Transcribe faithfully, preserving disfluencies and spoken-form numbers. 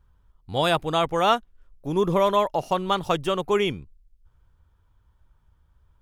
মই আপোনাৰ পৰা কোনো ধৰণৰ অসন্মান সহ্য নকৰিম।